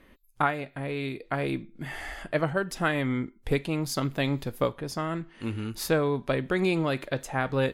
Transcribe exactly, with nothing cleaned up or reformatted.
I I I have a hard time picking something to focus on. Mm-hmm. So by bringing like a tablet